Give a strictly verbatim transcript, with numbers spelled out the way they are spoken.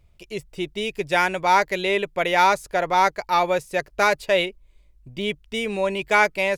स्थितिक जानबाक लेल प्रयास करबाक आवश्यकता छै, दीप्ति मोनिकाकेँ